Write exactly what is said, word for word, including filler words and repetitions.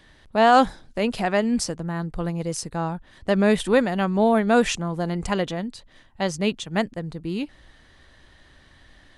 "Well, thank heaven," said the man, pulling at his cigar, "that most women are more emotional than intelligent, as nature meant them to be."